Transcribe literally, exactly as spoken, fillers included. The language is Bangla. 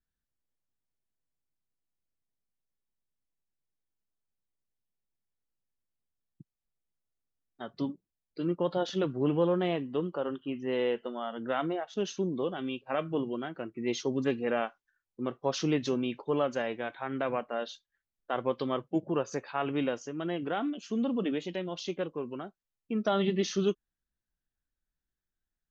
না তুমি তুমি কথা আসলে ভুল বলো না একদম। কারণ কি যে তোমার গ্রামে আসলে সুন্দর, আমি খারাপ বলবো না। কারণ কি যে সবুজে ঘেরা তোমার ফসলি জমি, খোলা জায়গা, ঠান্ডা বাতাস, তারপর তোমার পুকুর আছে, খাল বিল আছে, মানে গ্রাম সুন্দর পরিবেশ, এটা আমি অস্বীকার করবো না। কিন্তু আমি যদি সুযোগ